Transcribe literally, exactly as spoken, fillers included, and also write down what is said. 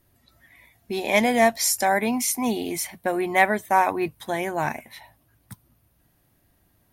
We ended up starting Sneeze, but we never thought we'd play live.